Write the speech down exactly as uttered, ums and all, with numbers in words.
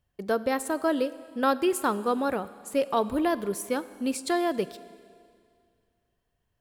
ବେଦବ୍ୟାସ ଗଲେ ନଦୀ ସଙ୍ଗମର ସେ ଅଭୁଲା ଦୃଶ୍ୟ ନିଶ୍ଚୟ ଦେଖି